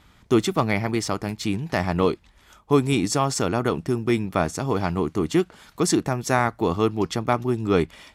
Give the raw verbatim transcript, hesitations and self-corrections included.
tổ chức vào ngày hai mươi sáu tháng chín tại Hà Nội. Hội nghị do Sở Lao động Thương binh và Xã hội Hà Nội tổ chức có sự tham gia của hơn một trăm ba mươi người